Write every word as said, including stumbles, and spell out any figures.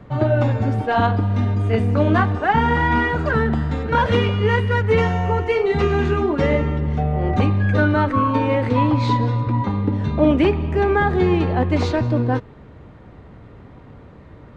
Tout ça, c'est son affaire. Marie, laisse dire, continue de jouer. On dit que Marie est riche. On dit que Marie a des châteaux par